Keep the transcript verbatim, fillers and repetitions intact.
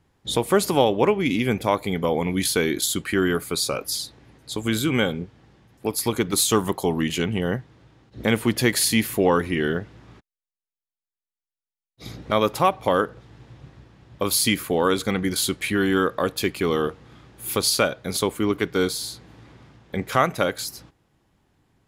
So first of all, what are we even talking about when we say superior facets? So if we zoom in, let's look at the cervical region here. And if we take C four here, now the top part of C four is going to be the superior articular facet. And so if we look at this in context,